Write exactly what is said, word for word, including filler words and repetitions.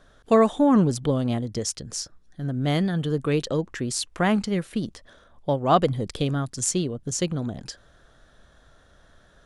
For a horn was blowing at a distance, and the men under the great oak tree sprang to their feet, while Robin Hood came out to see what the signal meant.